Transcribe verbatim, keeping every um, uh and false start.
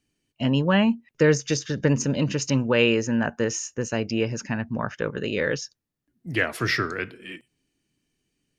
anyway. There's just been some interesting ways in that this this idea has kind of morphed over the years. Yeah, for sure. It, it,